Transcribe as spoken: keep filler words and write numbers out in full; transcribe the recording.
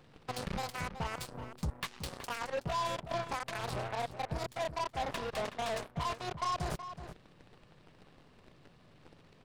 Everybody